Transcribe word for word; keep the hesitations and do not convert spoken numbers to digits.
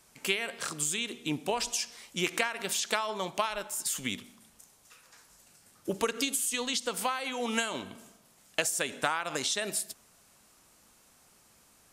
quer reduzir impostos e a carga fiscal não para de subir. O Partido Socialista vai ou não aceitar, deixando-se de